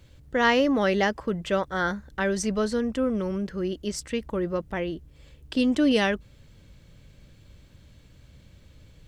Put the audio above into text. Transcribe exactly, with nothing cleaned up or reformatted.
প্ৰায়ে ময়লা ক্ষুদ্ৰ আঁহ আৰু জীৱ-জন্তুৰ নোম ধুই ইস্ত্ৰি কৰিব পাৰি, কিন্তু ইয়াৰ